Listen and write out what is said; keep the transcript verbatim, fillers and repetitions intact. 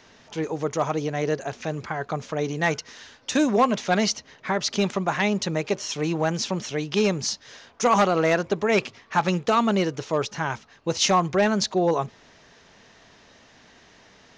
over Drogheda United at Finn Park on Friday night. two one it finished. Harps came from behind to make it three wins from three games. Drogheda led at the break, having dominated the first half, with Sean Brennan's goal on